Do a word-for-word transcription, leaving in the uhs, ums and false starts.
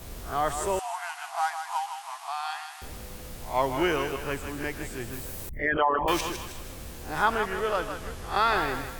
Our soul and the five poles, our mind, our will, the place where we make decisions, and our emotions. And how many of you realize that your mind